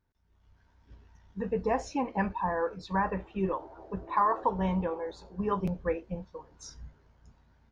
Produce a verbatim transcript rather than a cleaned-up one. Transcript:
The Videssian Empire is rather feudal, with powerful landowners wielding great influence.